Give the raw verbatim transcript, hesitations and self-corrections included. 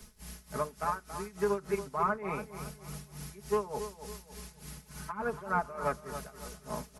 এবং তার দুই দেবতী বাণী কিছু আলোচনা করার চেষ্টা